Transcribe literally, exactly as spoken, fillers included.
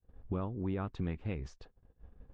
Well, we ought to make haste.